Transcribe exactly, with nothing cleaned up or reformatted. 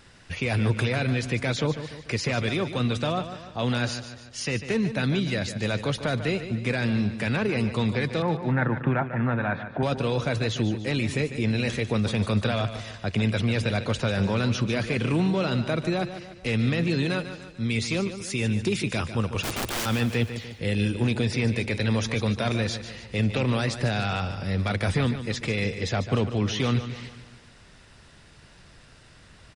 energía nuclear en este caso, que se averió cuando estaba a unas setenta millas de la costa de Gran Canaria, en concreto una ruptura en una de las cuatro hojas de su hélice y en el eje cuando se encontraba a quinientas millas de la costa de Angola en su viaje rumbo a la Antártida en medio de una misión científica. Bueno, pues afortunadamente el único incidente que tenemos que contarles en torno a esta embarcación es que esa propulsión